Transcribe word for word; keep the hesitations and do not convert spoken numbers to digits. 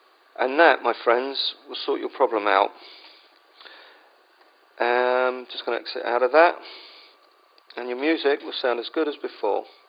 And that, my friends, will sort your problem out. Um, just going to exit out of that, and your music will sound as good as before.